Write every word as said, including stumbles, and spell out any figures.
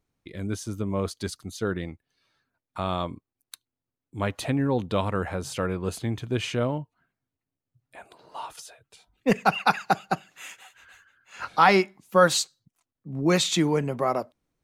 and this is the most disconcerting. Um, my ten-year-old daughter has started listening to this show and loves it. I first wished you wouldn't have brought up